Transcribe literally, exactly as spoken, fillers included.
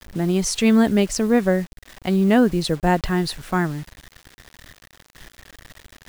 Many a streamlet makes a river, and you know these are bad times for farmer.